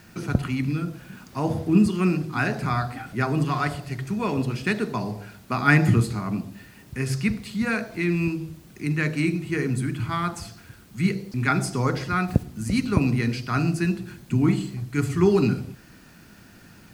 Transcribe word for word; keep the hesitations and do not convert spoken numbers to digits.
Vertriebene auch unseren Alltag, ja unsere Architektur, unseren Städtebau beeinflusst haben. Es gibt hier in, in der Gegend hier im Südharz, wie in ganz Deutschland, Siedlungen, die entstanden sind durch Geflohene.